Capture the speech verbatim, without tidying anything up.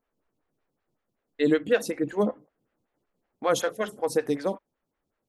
Et le pire, c'est que tu vois, moi, à chaque fois, je prends cet exemple.